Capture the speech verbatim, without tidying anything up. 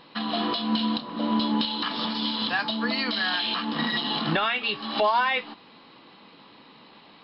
That's for you, Matt. ninety-five.